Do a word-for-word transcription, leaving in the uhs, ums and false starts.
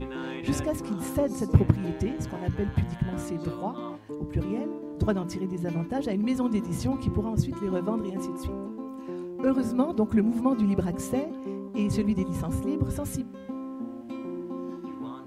jusqu'à ce qu'il cède cette propriété, ce qu'on appelle pudiquement ses droits, au pluriel, droit d'en tirer des avantages, à une maison d'édition qui pourra ensuite les revendre et ainsi de suite. Heureusement, donc, le mouvement du libre accès et celui des licences libres sensibles